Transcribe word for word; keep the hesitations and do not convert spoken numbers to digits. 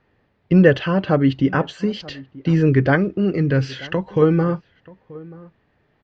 In der Tat habe ich die Absicht, diesen Gedanken in das Stockholmer